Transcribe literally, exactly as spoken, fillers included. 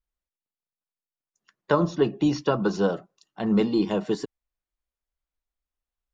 Towns like Teesta Bazaar and Melli have facilities.